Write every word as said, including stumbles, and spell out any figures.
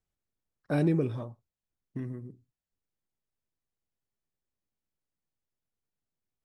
Animal, हाँ। हम्म हम्म,